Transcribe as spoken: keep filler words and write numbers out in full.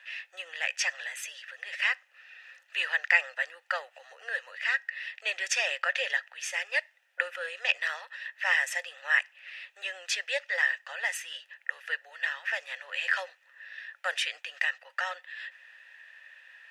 nhưng lại chẳng là gì với người khác. Vì hoàn cảnh và nhu cầu của mỗi người mỗi khác, nên đứa trẻ có thể là quý giá nhất đối với mẹ nó và gia đình ngoại, nhưng chưa biết là có là gì đối với bố nó và nhà nội hay không. Còn chuyện tình cảm của con